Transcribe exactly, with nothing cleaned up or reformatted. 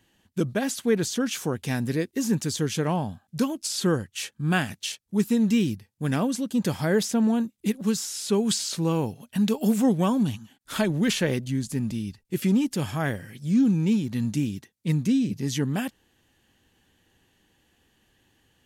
The best way to search for a candidate isn't to search at all. Don't search, match with Indeed. When I was looking to hire someone, it was so slow and overwhelming. I wish I had used Indeed. If you need to hire, you need Indeed. Indeed is your match.